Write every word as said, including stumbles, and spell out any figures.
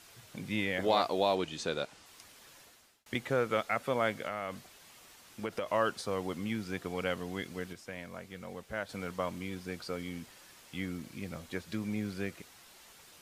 Yeah. Why? Why would you say that? Because uh, I feel like um, with the arts or with music or whatever, we, we're just saying like, you know, we're passionate about music. So you, you, you know, just do music